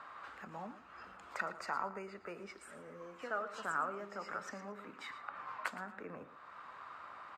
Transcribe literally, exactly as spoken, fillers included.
tá bom? Tchau, tchau, beijo, beijos. Tchau, tchau e até o próximo vídeo. Ah, Pimenta.